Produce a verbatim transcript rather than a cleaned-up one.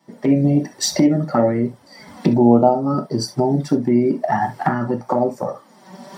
Teammate Stephen Curry Iguodala is known to be an avid golfer.